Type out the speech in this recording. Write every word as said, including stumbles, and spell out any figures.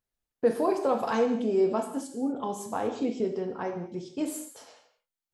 Bevor ich darauf eingehe, was das Unausweichliche denn eigentlich ist,